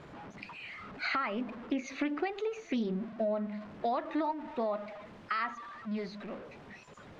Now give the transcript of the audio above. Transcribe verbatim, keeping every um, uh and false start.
Height is frequently seen on odd-long dot asp newsgrowth.